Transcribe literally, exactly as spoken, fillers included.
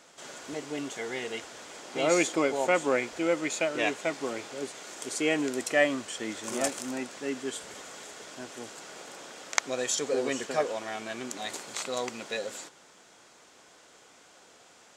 Midwinter, really. They always call it February. Do every Saturday yeah. in February. It's, it's the end of the game season, yeah. right? And they they just have a well, they've still got the winter coat on around then, haven't they? They're still holding a bit of.